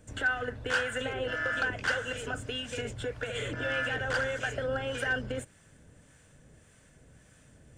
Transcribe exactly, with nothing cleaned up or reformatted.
All the things and I ain't looking for my dopeness. My speed just tripping. You ain't gotta worry about the lanes I'm dis.